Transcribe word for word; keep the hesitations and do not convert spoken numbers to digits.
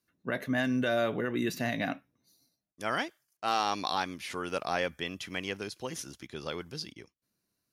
recommend uh, where we used to hang out. All right. Um, I'm sure that I have been to many of those places because I would visit you.